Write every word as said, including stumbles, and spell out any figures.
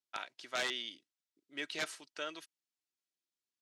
que vai meio que refutando